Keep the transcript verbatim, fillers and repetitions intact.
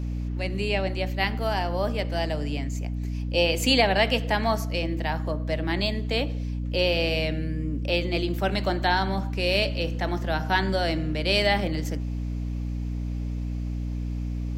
Buen día, buen día Franco, a vos y a toda la audiencia. Eh, sí, la verdad que estamos en trabajo permanente. Eh, en el informe contábamos que estamos trabajando en veredas, en el sector